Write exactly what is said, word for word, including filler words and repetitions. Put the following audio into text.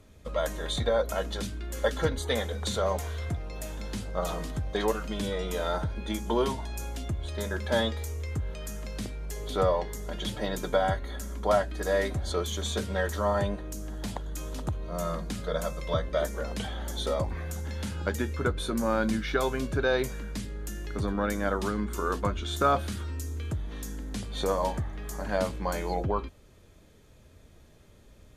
back there. See that? I just, I couldn't stand it. So um, they ordered me a uh, deep blue standard tank. So I just painted the back black today. So it's just sitting there drying. Um, gotta have the black background. So I did put up some uh, new shelving today because I'm running out of room for a bunch of stuff. So I have my little work